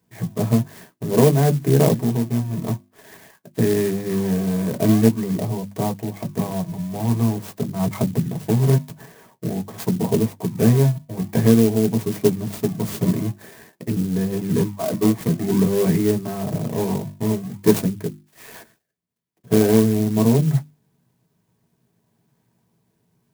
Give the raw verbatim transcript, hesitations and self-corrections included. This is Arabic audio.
بيحبها، ومروان قاعد بيراقبه وهو بيعمل قهوة. آه، قلب له القهوة بتاعته وحطها على الرمانة واستناها لحد ما فورت، وصبها له في كوباية واداها له وهو باصص له بنفس البصة الإيه المألوفة دي اللي هو إيه أنا اه هو مبتسم كده. آه، مروان